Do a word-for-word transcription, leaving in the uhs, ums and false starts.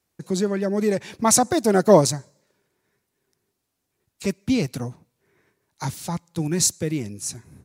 se così vogliamo dire. Ma sapete una cosa? Che Pietro ha fatto un'esperienza